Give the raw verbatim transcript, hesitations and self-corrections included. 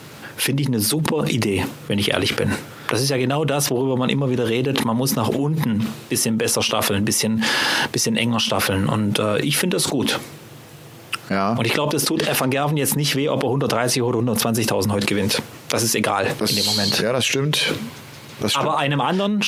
Finde ich eine super Idee, wenn ich ehrlich bin. Das ist ja genau das, worüber man immer wieder redet. Man muss nach unten ein bisschen besser staffeln, ein bisschen, bisschen enger staffeln. Und äh, ich finde das gut. Ja. Und ich glaube, das tut Van Gerven jetzt nicht weh, ob er hundertdreißig oder hundertzwanzigtausend heute gewinnt. Das ist egal das, in dem Moment. Ja, das stimmt. Das stimmt. Aber einem anderen